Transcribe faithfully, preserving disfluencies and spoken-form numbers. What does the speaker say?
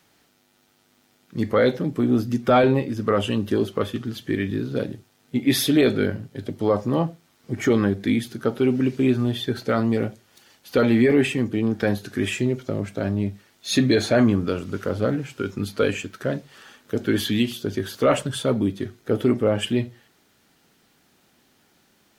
И поэтому появилось детальное изображение тела Спасителя спереди и сзади. И исследуя это полотно, ученые-атеисты, которые были признаны из всех стран мира, стали верующими, приняли таинство крещения, потому что они себе самим даже доказали, что это настоящая ткань, которая свидетельствует о тех страшных событиях, которые прошли